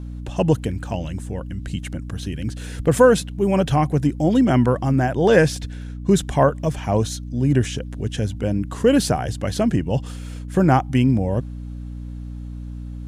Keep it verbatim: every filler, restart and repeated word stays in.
Republican calling for impeachment proceedings. But first, we want to talk with the only member on that list who's part of House leadership, which has been criticized by some people for not being more